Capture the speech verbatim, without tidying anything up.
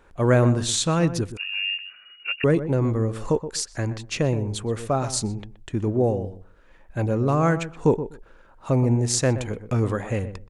Around the sides of the a great number of hooks and chains were fastened to the wall, and a large hook hung in the center overhead.